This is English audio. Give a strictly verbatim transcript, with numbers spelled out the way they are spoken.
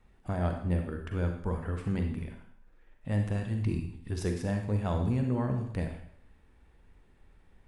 I ought never to have brought her from India. And that indeed is exactly how Leonora looked at it.